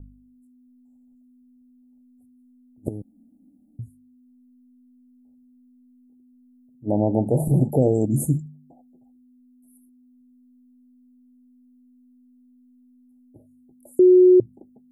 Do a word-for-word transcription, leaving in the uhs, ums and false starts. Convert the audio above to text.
La más comprada de Caderi.